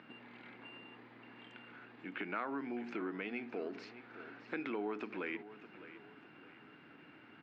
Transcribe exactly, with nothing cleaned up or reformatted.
You can now remove the remaining bolts and lower the blade.